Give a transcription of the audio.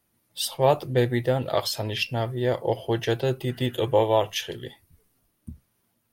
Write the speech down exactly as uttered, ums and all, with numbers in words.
სხვა ტბებიდან აღსანიშნავია ოხოჯა და დიდი ტობავარჩხილი.